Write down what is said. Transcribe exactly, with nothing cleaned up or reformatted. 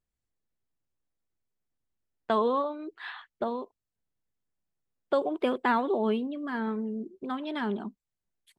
tớ tớ tớ cũng tếu táo rồi, nhưng mà nói như nào nhở,